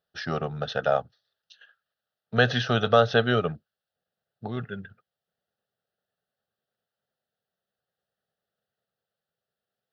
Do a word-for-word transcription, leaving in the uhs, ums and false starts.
Düşüyorum mesela. Matrix oyunu ben seviyorum. Buyur dinliyorum.